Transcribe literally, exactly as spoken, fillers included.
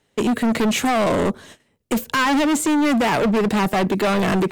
that you can control. If I had a senior, that would be the path I'd be going on,